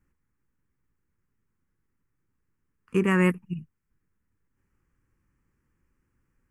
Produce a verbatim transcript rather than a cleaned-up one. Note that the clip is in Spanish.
Ir a ver.